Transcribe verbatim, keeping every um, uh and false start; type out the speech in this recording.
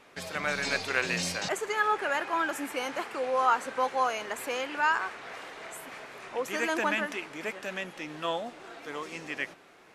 Nuestra madre naturaleza. ¿Eso tiene algo que ver con los incidentes que hubo hace poco en la selva? ¿O usted directamente, lo encuentra... directamente no, pero indirectamente.